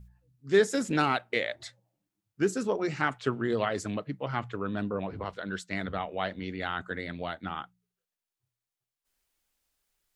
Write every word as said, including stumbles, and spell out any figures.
this is not it. This is what we have to realize and what people have to remember and what people have to understand about white mediocrity and whatnot.